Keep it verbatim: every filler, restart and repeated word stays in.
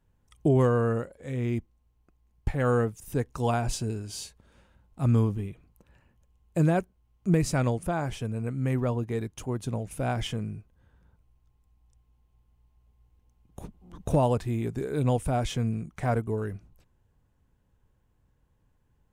or a pair of thick glasses a movie. And that may sound old-fashioned, and it may relegate it towards an old-fashioned qu- quality, an old-fashioned category.